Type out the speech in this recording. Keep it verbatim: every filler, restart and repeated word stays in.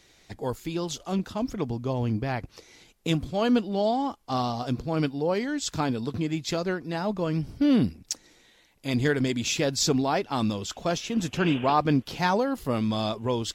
or feels uncomfortable going back. Employment law, uh, employment lawyers kind of looking at each other now going, hmm. And here to maybe shed some light on those questions, Attorney Robin Kaller from uh, Rose